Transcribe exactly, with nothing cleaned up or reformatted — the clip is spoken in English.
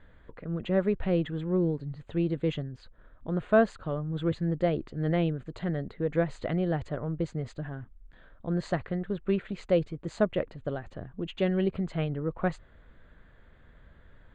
in which every page was ruled into three divisions. On the first column was written the date and the name of the tenant who addressed any letter on business to her. On the second was briefly stated the subject of the letter, which generally contained a request